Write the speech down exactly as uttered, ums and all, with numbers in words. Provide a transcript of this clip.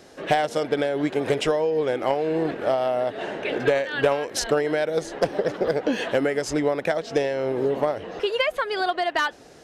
have something that we can control and own uh, that don't scream at us and make us sleep on the couch, then we're fine. Can you guys tell me a little bit about